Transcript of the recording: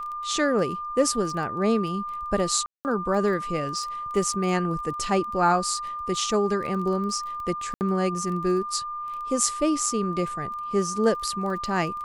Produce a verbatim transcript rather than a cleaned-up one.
Surely, this was not Raimi, but a stoner brother of his, this man with the tight blouse, the shoulder emblems, the trim legs and boots. His face seemed different, his lips more tight,